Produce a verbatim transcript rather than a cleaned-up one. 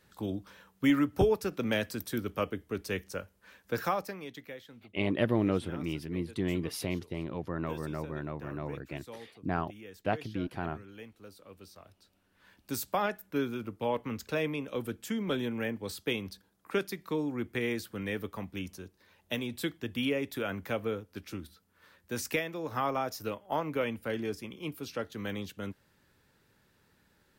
School, we reported the matter to the Public Protector. The Gauteng Education and everyone knows what it means. It means doing the same thing over and over and over and over and over again. Now, that could be kind of relentless oversight. Despite the, the department claiming over two million rand was spent, critical repairs were never completed, and it took the D A to uncover the truth. The scandal highlights the ongoing failures in infrastructure management